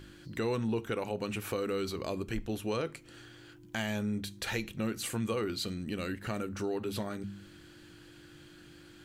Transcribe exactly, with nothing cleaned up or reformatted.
Go and look at a whole bunch of photos of other people's work and take notes from those and, you know, kind of draw design.